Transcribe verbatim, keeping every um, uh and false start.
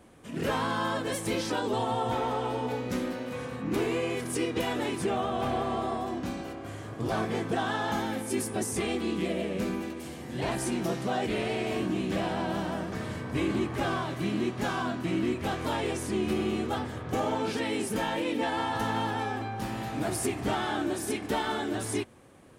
Радость и шалом мы в Тебе найдем, благодать и спасение для всего творения. Велика, велика, велика Твоя сила, Боже Израиля, навсегда, навсегда, навсегда.